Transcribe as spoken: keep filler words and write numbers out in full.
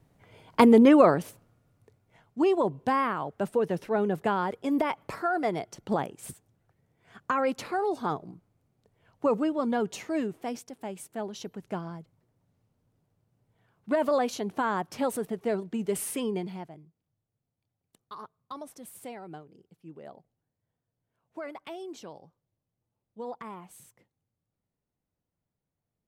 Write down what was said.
and the new earth, we will bow before the throne of God in that permanent place, our eternal home, where we will know true face-to-face fellowship with God. Revelation five tells us that there will be this scene in heaven, almost a ceremony, if you will, where an angel will ask,